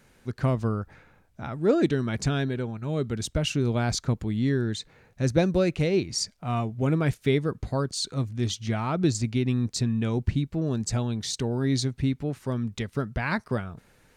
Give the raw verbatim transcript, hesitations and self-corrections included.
the cover, uh, really during my time at Illinois, but especially the last couple years, has been Blake Hayes. Uh, one of my favorite parts of this job is the getting to know people and telling stories of people from different backgrounds.